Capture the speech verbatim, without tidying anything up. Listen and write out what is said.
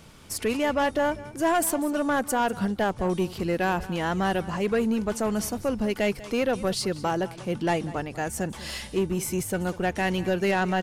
अस्ट्रेलियाबाट जहाँ समुद्रमा चार घण्टा पौडी खेलेर आफ्नी आमा र भाइ बहिनी बचाउन सफल भएका एक तेह्र वर्षीय बालक हेडलाइन बनेका छन्। एबीसीसँग कुराकानी गर्दै आमा